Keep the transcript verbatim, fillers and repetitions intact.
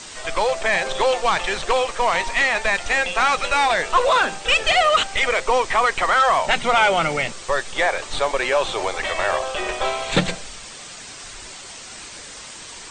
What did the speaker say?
The gold pens, gold watches, gold coins, and that ten thousand dollars. I won! Me too! Even a gold-colored Camaro. That's what I want to win. Forget it. Somebody else will win the Camaro.